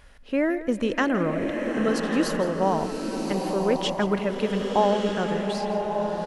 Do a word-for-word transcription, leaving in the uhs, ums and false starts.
Here is the aneroid, the most useful of all, and for which I would have given all the others.